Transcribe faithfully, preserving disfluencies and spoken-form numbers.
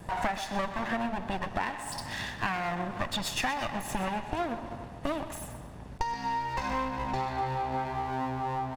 Fresh local honey would be the best, um, but just try it and see how you feel. Thanks.